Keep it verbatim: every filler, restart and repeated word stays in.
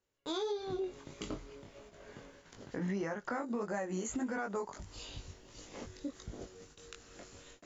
Верка, Благовесть на городок.